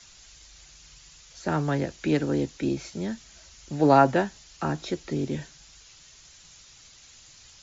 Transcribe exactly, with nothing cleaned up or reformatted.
Самая первая песня Влада А четыре.